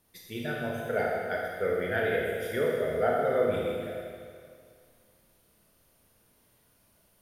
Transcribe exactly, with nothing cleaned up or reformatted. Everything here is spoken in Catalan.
Cristina mostrà extraordinària afició per l'art de la lírica.